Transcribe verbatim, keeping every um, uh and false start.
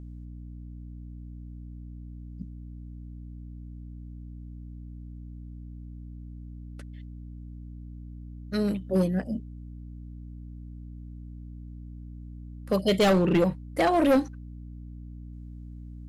Mm, bueno, eh, porque te aburrió. Te aburrió.